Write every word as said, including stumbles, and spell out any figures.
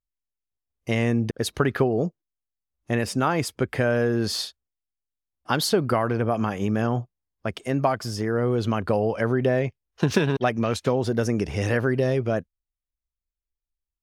And it's pretty cool. And it's nice because I'm so guarded about my email. Like inbox zero is my goal every day. Like most goals, it doesn't get hit every day, but